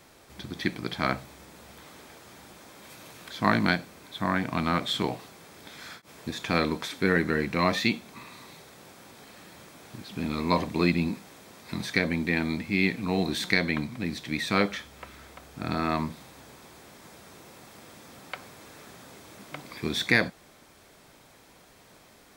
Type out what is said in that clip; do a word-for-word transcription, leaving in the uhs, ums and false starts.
to the tip of the toe. Sorry mate, sorry, I know it's sore. This toe looks very very dicey. There's been a lot of bleeding and scabbing down here, and all this scabbing needs to be soaked. Um, it was scab